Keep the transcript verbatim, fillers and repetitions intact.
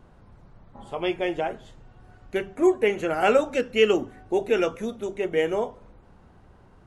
સમય કઈ જાય છે, કેટલું ટેન્શન. હાલો કે તે લઉં, કોકે લખ્યું હતું કે બહેનો